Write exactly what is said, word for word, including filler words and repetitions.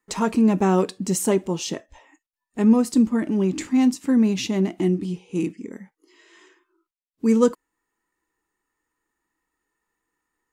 talking about discipleship, and most importantly, transformation and behavior. We look